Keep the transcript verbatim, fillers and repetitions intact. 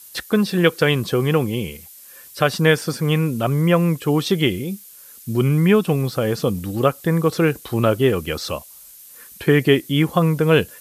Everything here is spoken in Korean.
측근 실력자인 정인홍이 자신의 스승인 남명조식이 문묘종사에서 누락된 것을 분하게 여겨서 퇴계 이황 등을